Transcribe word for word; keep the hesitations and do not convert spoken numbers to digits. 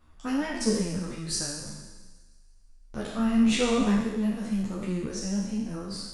I like to think of you so, but I am sure I could never think of you as anything else.